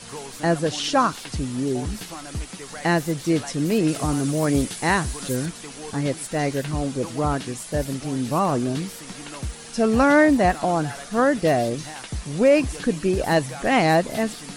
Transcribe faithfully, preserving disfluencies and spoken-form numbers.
as a shock to you, as it did to me on the morning after I had staggered home with Roger's seventeen volumes, to learn that on her day, wigs could be as bad as